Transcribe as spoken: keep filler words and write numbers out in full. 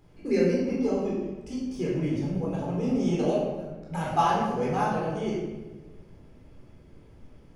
เดี๋ยวนิดนิดเดียวคือที่เขียงบุหรี่ชั้นบนนะครับมันไม่มีแต่ว่าดาดฟ้านี่สวยมากเลยนะพี่